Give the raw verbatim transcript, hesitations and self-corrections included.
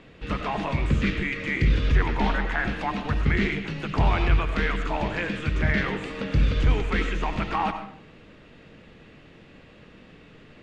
The Gotham C P D, Jim Gordon can't fuck with me. The coin never fails, call heads or tails. Two faces of the god.